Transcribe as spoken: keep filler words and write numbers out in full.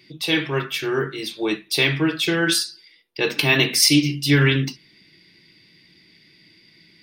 Temperature is with temperatures that can exceed during